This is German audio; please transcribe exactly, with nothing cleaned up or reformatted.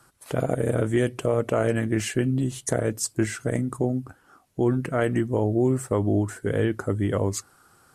Daher wird dort eine Geschwindigkeitsbeschränkung und ein Überholverbot für Lkw ausgestellt.